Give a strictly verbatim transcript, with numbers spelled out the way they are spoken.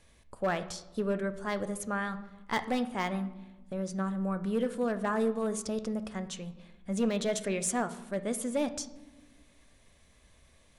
Quite, he would reply with a smile, at length adding, There is not a more beautiful or valuable estate in the country, as you may judge for yourself, for this is it.